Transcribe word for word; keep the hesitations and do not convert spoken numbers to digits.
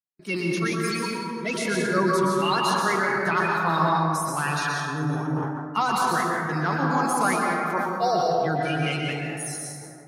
Get intrigued? Make sure to go to oddstrader.com slash Blue One. Oddstrader, the number one site for all your D N A bets.